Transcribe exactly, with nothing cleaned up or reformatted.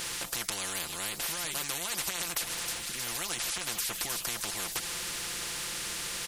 people are in, right? Right. On the one hand, you really shouldn't support people who are